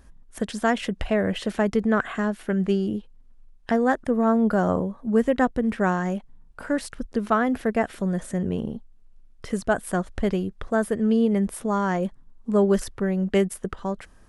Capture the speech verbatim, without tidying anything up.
such as I should perish if I did not have from thee. I let the wrong go, withered up and dry, cursed with divine forgetfulness in me. 'Tis but self-pity, pleasant, mean, and sly, low whispering bids the paltry